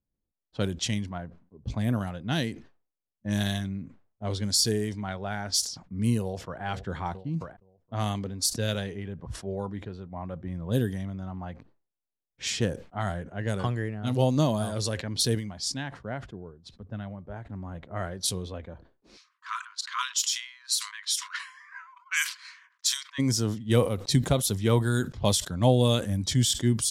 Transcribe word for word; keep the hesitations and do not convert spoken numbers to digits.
So I had to change my plan around at night, and I was going to save my last meal for after hockey. Um, but instead I ate it before because it wound up being the later game. And then I'm like, shit, all right, I got to hungry now. Well, no, I was like, I'm saving my snack for afterwards. But then I went back and I'm like, all right. So it was like a, it was cottage cheese mixed with two things of yo- two cups of yogurt plus granola and two scoops